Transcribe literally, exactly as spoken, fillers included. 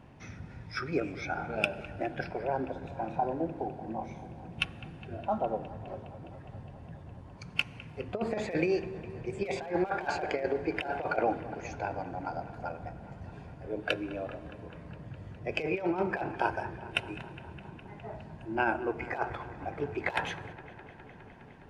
Subíamos a... E antes cos grandes descansaban un pouco, nós andaban. Entonces, ali, dicías, hai unha casa que é do Picato a Carón, pois estaba abandonada totalmente. Había un camiño horrendo. E que había unha encantada ali, na, no Picato, naquele Picacho.